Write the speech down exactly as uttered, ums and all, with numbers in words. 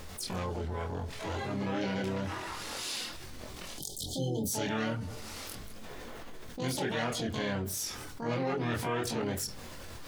Smoke like whatever. Fuck, I'm gonna anyway. Cigarette. Mister Gotcha Pants. One wouldn't refer to an ex-